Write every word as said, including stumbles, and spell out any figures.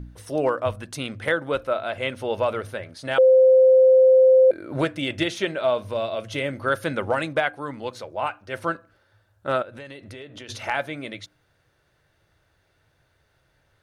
floor of the team, paired with a, a handful of other things. Now, with the addition of uh, of J M Griffin, the running back room looks a lot different uh, than it did just having an ex-